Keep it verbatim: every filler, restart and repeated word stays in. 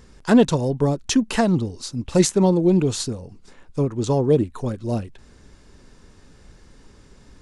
Anatole brought two candles and placed them on the window sill, though it was already quite light.